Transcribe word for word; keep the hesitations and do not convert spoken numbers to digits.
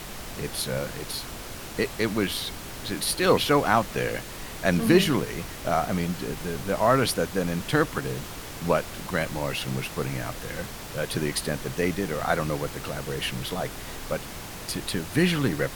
It's uh, it's it, it was it's still so out there, and mm-hmm. visually, uh, I mean, the the artists that then interpreted what Grant Morrison was putting out there, uh, to the extent that they did, or I don't know what the collaboration was like, but to to visually represent